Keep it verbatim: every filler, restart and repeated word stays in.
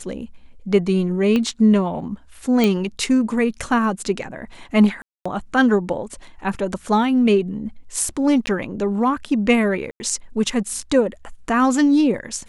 did the enraged gnome fling two great clouds together and hurl a thunderbolt after the flying maiden, splintering the rocky barriers which had stood a thousand years